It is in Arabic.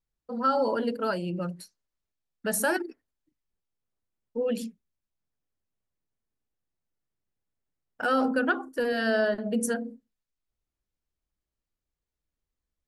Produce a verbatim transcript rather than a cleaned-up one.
واقول لك رايي برضه. بس انا. قولي. اه، جربت آه، البيتزا.